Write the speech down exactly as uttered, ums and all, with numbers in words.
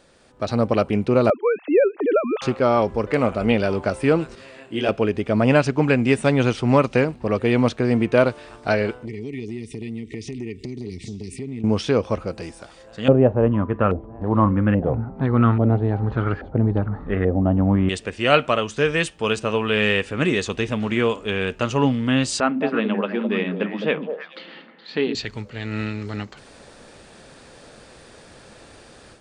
pasando por la pintura, la poesía, la música o, por qué no, también la educación y la política. Mañana se cumplen diez años de su muerte, por lo que hoy hemos querido invitar a Gregorio Díaz Areño, que es el director de la Fundación y el Museo Jorge Oteiza. Señor Díaz Areño, ¿qué tal? Egunon, bienvenido. Egunon, buenos días, muchas gracias por invitarme. Eh, un año muy especial para ustedes por esta doble efemérides. Oteiza murió eh, tan solo un mes antes de la inauguración de, del museo. Sí, se cumplen, bueno,